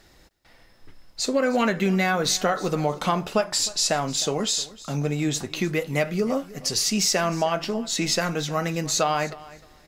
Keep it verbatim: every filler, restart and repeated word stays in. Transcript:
So what I want to do now is start with a more complex sound source. I'm going to use the Qubit Nebula. It's a C-Sound module. C-Sound is running inside.